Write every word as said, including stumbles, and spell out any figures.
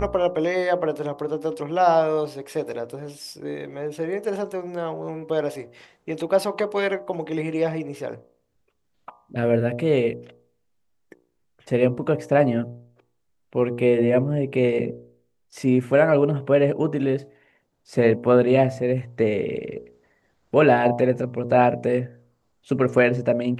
para la pelea, para transportarte a otros lados, etcétera. Entonces, eh, me sería interesante una- un poder así. Y en tu caso, ¿qué poder como que elegirías inicial? La verdad que sería un poco extraño, porque digamos de que si fueran algunos poderes útiles, se podría hacer este volar, teletransportarte, super fuerza también,